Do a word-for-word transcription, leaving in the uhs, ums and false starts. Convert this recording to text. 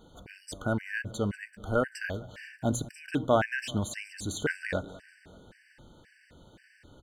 premise on Perrier and supported by National Science Australia.